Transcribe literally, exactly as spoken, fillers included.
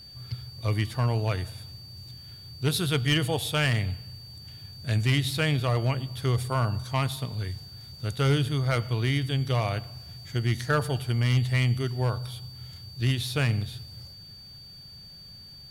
of eternal life. This is a beautiful saying, and these things I want to affirm constantly, that those who have believed in God should be careful to maintain good works. These things